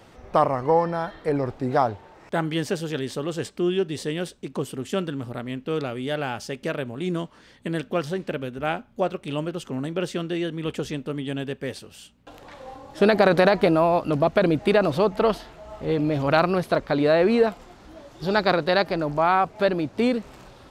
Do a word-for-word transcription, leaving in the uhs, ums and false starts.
Tarragona, El Ortigal. También se socializó los estudios, diseños y construcción del mejoramiento de la vía La Acequia Remolino, en el cual se intervendrá cuatro kilómetros con una inversión de diez mil ochocientos millones de pesos. Es una carretera que no, nos va a permitir a nosotros eh, mejorar nuestra calidad de vida. Es una carretera que nos va a permitir